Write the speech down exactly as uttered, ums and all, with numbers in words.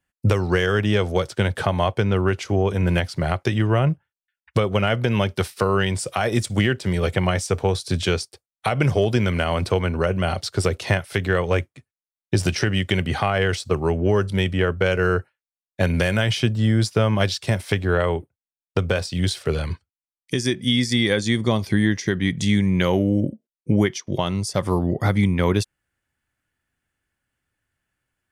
the rarity of what's going to come up in the ritual in the next map that you run. But when I've been like deferring, I, it's weird to me. Like, am I supposed to just, I've been holding them now until I'm in red maps because I can't figure out, like, is the tribute going to be higher? So the rewards maybe are better and then I should use them. I just can't figure out the best use for them. Is it easy as you've gone through your tribute? Do you know which ones have, have you noticed?